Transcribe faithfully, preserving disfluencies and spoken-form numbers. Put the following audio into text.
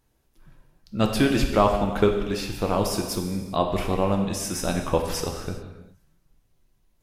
Natürlich braucht man körperliche Voraussetzungen, aber vor allem ist es eine Kopfsache.